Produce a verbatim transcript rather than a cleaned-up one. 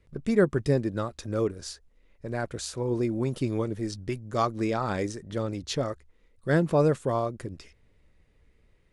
But Peter pretended not to notice, and after slowly winking one of his big goggly eyes at Johnny Chuck, Grandfather Frog continued.